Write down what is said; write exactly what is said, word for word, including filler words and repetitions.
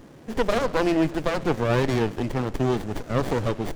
We've developed, I mean, we've developed a variety of internal tools which also help us